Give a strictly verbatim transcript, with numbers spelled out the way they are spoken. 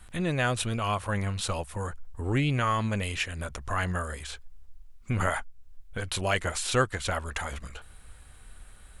an announcement offering himself for re-nomination at the primaries. It's like a circus advertisement.